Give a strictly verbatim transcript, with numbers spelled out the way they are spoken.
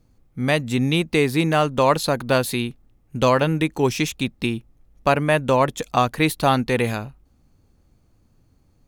ਮੈਂ ਜਿੰਨੀ ਤੇਜ਼ੀ ਨਾਲ ਦੌੜ ਸਕਦਾ ਸੀ, ਦੌੜਨ ਦੀ ਕੋਸ਼ਿਸ਼ ਕੀਤੀ ਪਰ ਮੈਂ ਦੌੜ 'ਚ ਆਖਰੀ ਸਥਾਨ 'ਤੇ ਰਿਹਾ।